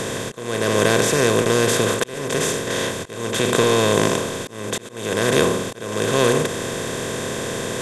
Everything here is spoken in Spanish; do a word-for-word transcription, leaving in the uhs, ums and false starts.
como enamorarse de uno de sus clientes, que es un chico, un chico millonario, pero muy joven.